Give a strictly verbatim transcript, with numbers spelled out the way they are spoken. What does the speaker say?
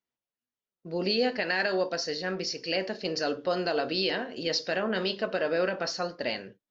Volia que anàreu a passejar en bicicleta fins al pont de la via i esperar una mica per a veure passar el tren.